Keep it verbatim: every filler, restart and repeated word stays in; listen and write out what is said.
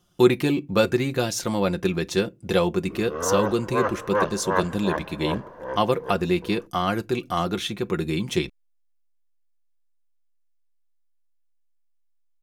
ഒരിക്കൽ ബദരികാശ്രമവനത്തിൽവച്ച് ദ്രൗപദിക്ക് സൗഗന്ധികപുഷ്പത്തിന്റെ സുഗന്ധം ലഭിക്കുകയും അവർ അതിലേക്ക് ആഴത്തിൽ ആകർഷിക്കപ്പെടുകയും ചെയ്തു.